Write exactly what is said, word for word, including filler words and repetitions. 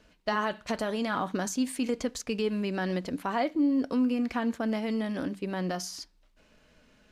Da hat Katharina auch massiv viele Tipps gegeben, wie man mit dem Verhalten umgehen kann von der Hündin und wie man das